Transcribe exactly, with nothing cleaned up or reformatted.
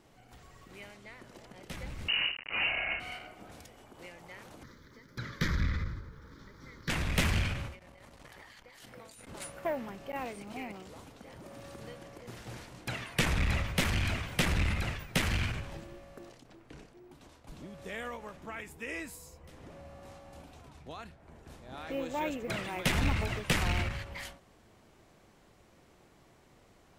We are now at depth. We are now at oh my god, I know. You dare overprice this? What? Yeah, I Dude, was why just are you gonna ride? I'm gonna hold this high.